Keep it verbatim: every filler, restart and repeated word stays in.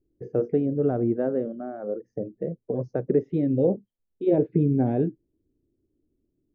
Estás leyendo la vida de una adolescente, cómo está creciendo y al final